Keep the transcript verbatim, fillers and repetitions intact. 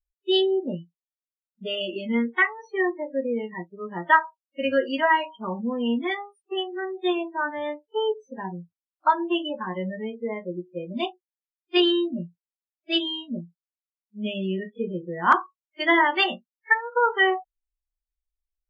tiene. 네, 얘는 쌍수형 테두리를 가지고 가죠. 그리고 이러할 경우에는 세 문제에서는 th 발음, 번데기 발음으로 해줘야 되기 때문에 tiene, tiene. 네, 이렇게 되고요. 그 다음에 한국을